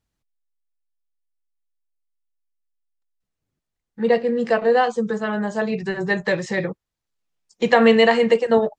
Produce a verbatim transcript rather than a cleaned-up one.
Mira que en mi carrera se empezaron a salir desde el tercero. Y también era gente que no,